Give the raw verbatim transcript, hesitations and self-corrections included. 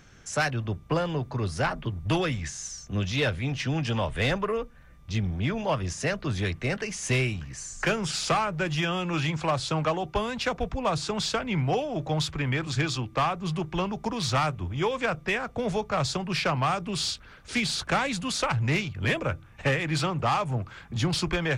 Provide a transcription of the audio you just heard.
aniversário do Plano Cruzado dois, no dia vinte e um de novembro de mil novecentos e oitenta e seis. Cansada de anos de inflação galopante, a população se animou com os primeiros resultados do Plano Cruzado e houve até a convocação dos chamados fiscais do Sarney, lembra? É, eles andavam de um supermercado